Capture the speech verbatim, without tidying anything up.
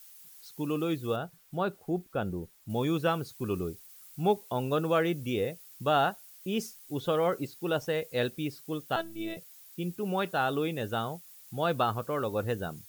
স্কুললৈ যোৱা মই খুব কান্দো ময়ো যাম স্কুললৈ মোক অংগনৱাড়ীত দিয়ে বা ইচ ওচৰৰ স্কুল আছে এল পি স্কুল তাত দিয়ে কিন্তু মই তালৈ নেযাওঁ মই বাহঁতৰ লগতহে যাম